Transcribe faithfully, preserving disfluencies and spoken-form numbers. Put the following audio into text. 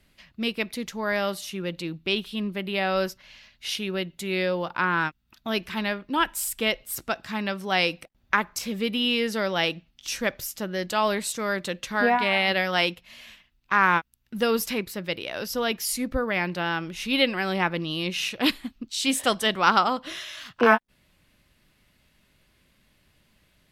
makeup tutorials. She would do baking videos. She would do um, like kind of not skits, but kind of like activities or like trips to the dollar store, to Target, yeah. or like uh, those types of videos. So like super random. She didn't really have a niche. She still did well. Yeah. Uh,